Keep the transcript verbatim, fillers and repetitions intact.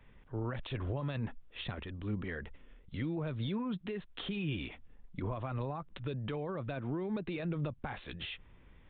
"Wretched woman," shouted Bluebeard, "you have used this key. You have unlocked the door of that room at the end of the passage."